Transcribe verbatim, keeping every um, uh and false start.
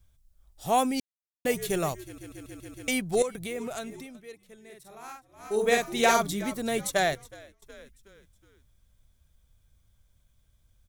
हम ई नहीं खेलब। ई बोर्ड गेम अंतिम बेर खेलने छला ओ व्यक्ति आब जीवित नहीं छथि।